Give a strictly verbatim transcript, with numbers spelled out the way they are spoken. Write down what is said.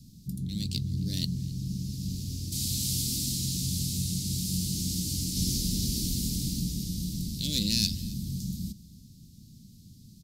I'll make it red. Oh yeah.